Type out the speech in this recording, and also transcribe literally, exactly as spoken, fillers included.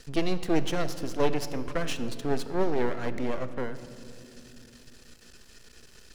beginning to adjust his latest impressions to his earlier idea of her.